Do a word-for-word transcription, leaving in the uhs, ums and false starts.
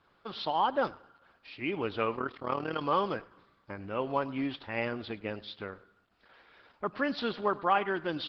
of Sodom. She was overthrown in a moment, and no one used hands against her. Her princes were brighter than